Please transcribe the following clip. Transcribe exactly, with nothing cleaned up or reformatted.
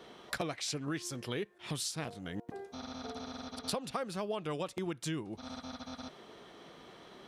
collection recently. How saddening. Sometimes I wonder what he would do.